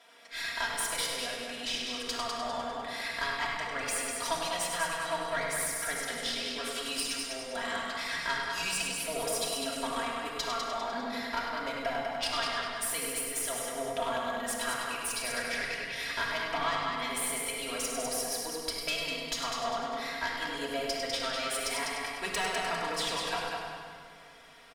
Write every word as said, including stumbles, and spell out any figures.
um, especially over the issue of Taiwan. Uh, at the recent Communist Party Congress, President Xi refused to rule out uh, using force to unify with Taiwan. Uh, remember, China sees the self-ruled island as part of its territory, uh, and Biden has said that U S forces would defend Taiwan uh, in the event of a Chinese attack. We've done a couple of shortcuts.